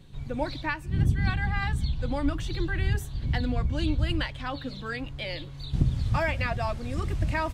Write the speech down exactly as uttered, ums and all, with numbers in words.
The more capacity this rear udder has, the more milk she can produce, and the more bling bling that cow can bring in. All right now, dog, when you look at the cow